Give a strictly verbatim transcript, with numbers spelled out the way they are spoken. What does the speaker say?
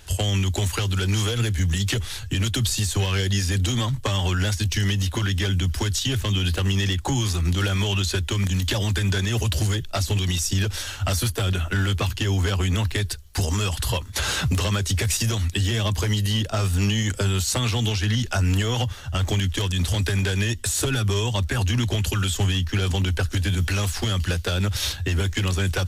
prend nos confrères de la Nouvelle République. Une autopsie sera réalisée demain par l'Institut médico-légal de Poitiers afin de déterminer les causes de la mort de cet homme d'une quarantaine d'années retrouvé à son domicile. À ce stade, le parquet a ouvert une enquête pour meurtre. Dramatique accident hier après-midi, avenue Saint-Jean-d'Angély à Niort. Un conducteur d'une trentaine d'années, seul à bord, a perdu le contrôle de son véhicule avant de percuter de plein fouet un platane. Évacué dans un état